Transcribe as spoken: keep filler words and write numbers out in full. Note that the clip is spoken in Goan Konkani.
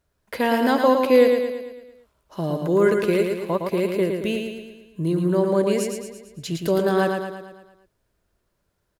खेळना हो खेळ. हो बोर्ड खेळ हो खेळ खेळपी निमणो मनीस जितो नात.